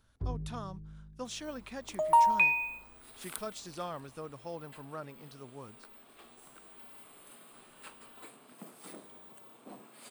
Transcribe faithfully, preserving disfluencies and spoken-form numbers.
Oh, Tom, they'll surely catch you if you try it. She clutched his arm as though to hold him from running into the woods.